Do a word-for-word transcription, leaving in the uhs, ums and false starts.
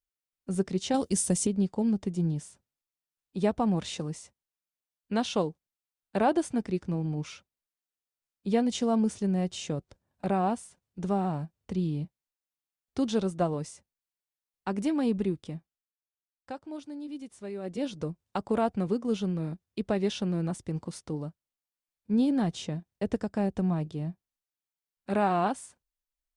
Закричал из соседней комнаты Денис. Я поморщилась. Нашел. Радостно крикнул муж. Я начала мысленный отсчет. Раз, два, три. Тут же раздалось. А где мои брюки? Как можно не видеть свою одежду, аккуратно выглаженную и повешенную на спинку стула? Не иначе, это какая-то магия. Раз.